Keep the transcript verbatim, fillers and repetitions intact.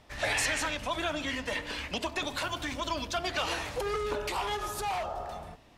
세상에 법이라는 게 있는데 무턱대고 칼부터 휘두르면 웃잡니까? 우리 가만있어!